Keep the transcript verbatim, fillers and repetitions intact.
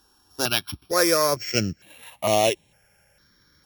FedEx playoffs and uh,